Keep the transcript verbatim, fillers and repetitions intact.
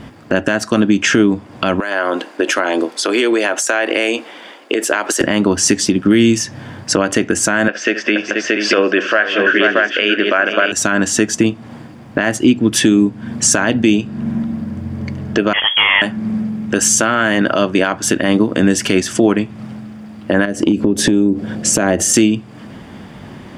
that that's going to be true around the triangle. So here we have side A, its opposite angle is sixty degrees. So I take the sine of sixty, so the fraction created is A divided by the sine of sixty. That's equal to side B divided by the sine of the opposite angle, in this case forty. And that's equal to side C